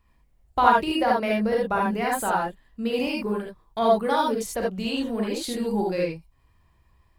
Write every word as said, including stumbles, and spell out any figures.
Party ਦਾ member ਬਣਦਿਆਂ ਸਾਰ ਮੇਰੇ ਗੁਣ ਔਗੁਣਾਂ ਵਿੱਚ ਤਬਦੀਲ ਹੋਣੇ ਸ਼ੁਰੂ ਹੋ ਗਏ।